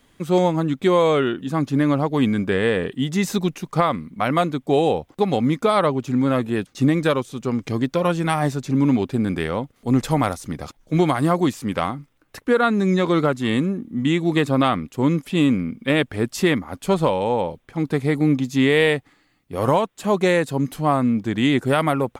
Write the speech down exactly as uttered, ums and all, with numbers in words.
방송 한 육 개월 이상 진행을 하고 있는데 이지스 구축함 말만 듣고 그건 뭡니까? 라고 질문하기에 진행자로서 좀 격이 떨어지나 해서 질문을 못했는데요. 오늘 처음 알았습니다. 공부 많이 하고 있습니다. 특별한 능력을 가진 미국의 전함 존 핀의 배치에 맞춰서 평택 해군기지에 여러 척의 잠수함들이 그야말로